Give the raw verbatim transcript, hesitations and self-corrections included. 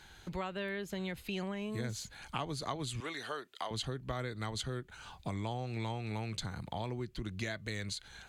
brothers and your feelings? Yes. I was I was really hurt. I was hurt by it, and I was hurt a long, long, long time, all the way through the Gap Band's